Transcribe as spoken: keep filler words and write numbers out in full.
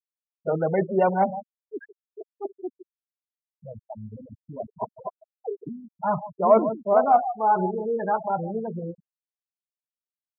Donde mettiamoอ่ะจอห์นแล้วก็มาถึงตรงนี้นะครับมาถึงนี้ก็คือ